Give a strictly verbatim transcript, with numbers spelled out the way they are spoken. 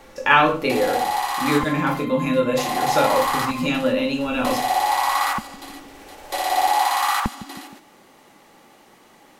out there, you're going to have to go handle that shit yourself because you can't let anyone else